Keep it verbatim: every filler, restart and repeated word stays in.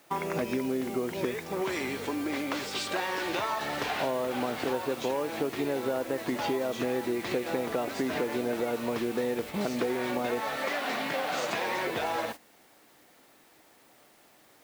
अजीब मुझ गोल से और माशाल्लाह से बहुत शौकीन हज़रात हैं। पीछे आप मेरे देख सकते हैं काफ़ी शौकीन हज़रात मौजूद हैं। इरफान भाई हमारे